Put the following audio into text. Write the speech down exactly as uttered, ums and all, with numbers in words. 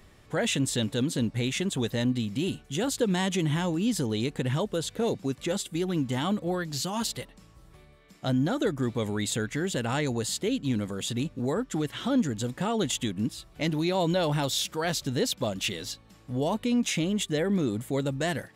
Depression symptoms in patients with M D D. Just imagine how easily it could help us cope with just feeling down or exhausted. Another group of researchers at Iowa State University worked with hundreds of college students, and we all know how stressed this bunch is. Walking changed their mood for the better.